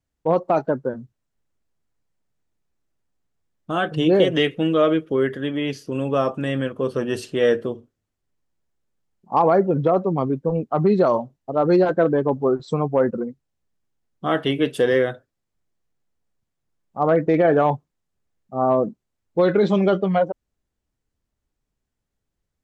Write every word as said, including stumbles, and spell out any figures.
बहुत ताकत है। हाँ ठीक है, समझे? देखूंगा, अभी पोएट्री भी सुनूंगा, आपने मेरे को सजेस्ट किया है तो। हाँ भाई, तुम जाओ, तुम अभी तुम अभी जाओ और अभी जाकर देखो, पोइ- सुनो पोइट्री। हाँ ठीक है, चलेगा। हाँ भाई ठीक है, जाओ। पोइट्री सुनकर तुम मैं